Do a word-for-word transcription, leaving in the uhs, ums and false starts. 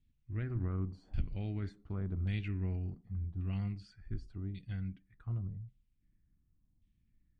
Railroads have always played a major role in Durand's history and economy.